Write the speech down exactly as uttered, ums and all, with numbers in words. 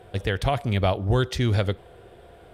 like they're talking about, were to have